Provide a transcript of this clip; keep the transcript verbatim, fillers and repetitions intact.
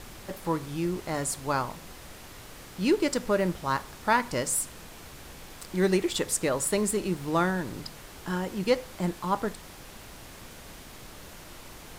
for you as well. You get to put in pla- practice your leadership skills, things that you've learned. Uh, you get an opportunity